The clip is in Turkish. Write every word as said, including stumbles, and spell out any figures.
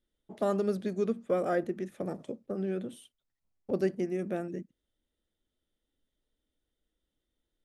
Toplandığımız bir grup var. Ayda bir falan toplanıyoruz. O da geliyor, ben de.